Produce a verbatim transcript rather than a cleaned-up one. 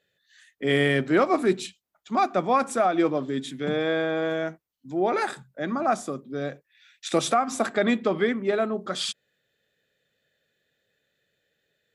ויובוביץ', תשמע, תבוא הצעה על יובוביץ' והוא הולך, אין מה לעשות, ושלושתם שחקנים טובים, יהיה לנו קשה.